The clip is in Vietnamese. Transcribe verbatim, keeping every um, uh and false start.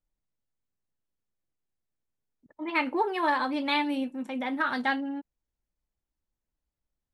Công ty Hàn Quốc nhưng mà ở Việt Nam thì phải dẫn họ cho